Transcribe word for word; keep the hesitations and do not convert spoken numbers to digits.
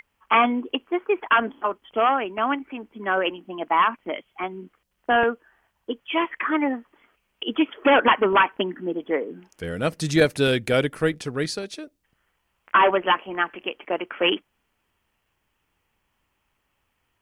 And it's just this untold story. No one seems to know anything about it. And so it just kind of, it just felt like the right thing for me to do. Fair enough. Did you have to go to Crete to research it? I was lucky enough to get to go to Crete.